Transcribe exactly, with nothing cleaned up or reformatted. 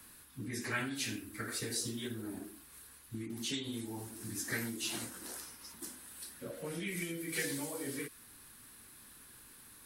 безграничен, как вся Вселенная, и учение его бесконечно.